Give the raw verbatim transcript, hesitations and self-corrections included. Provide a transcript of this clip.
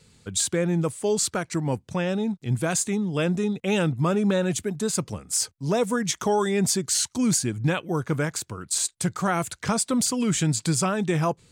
spanning the full spectrum of planning, investing, lending, and money management disciplines. Leverage Corient's exclusive network of experts to craft custom solutions designed to help